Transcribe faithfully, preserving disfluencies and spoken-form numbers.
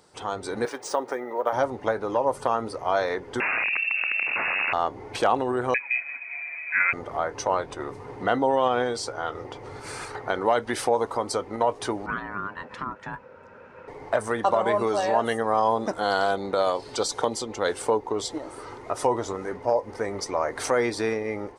times, and if it's something what I haven't played a lot of times, I do um, piano rehearsal, and I try to memorize, and and right before the concert not to everybody who is players. running around and uh, just concentrate, focus, yes. uh, focus on the important things like phrasing.